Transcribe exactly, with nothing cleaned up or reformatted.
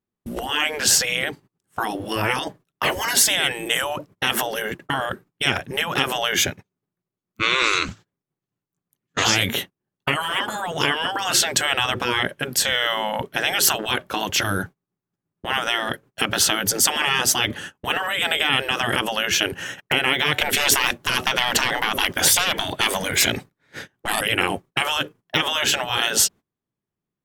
wanting to see for a while. I want to see a new evolution, or yeah, new evolution. Mm. Like, I remember, I remember listening to another part, to, I think it's the What Culture, one of their episodes, and someone asked, like, when are we going to get another evolution? And I got confused. I thought that they were talking about, like, the Sable evolution, where, you know, evol- evolution was